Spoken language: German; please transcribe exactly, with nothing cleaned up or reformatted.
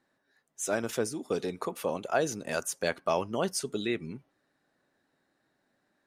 Seine Versuche, den Kupfer- und Eisenerzbergbau neu zu beleben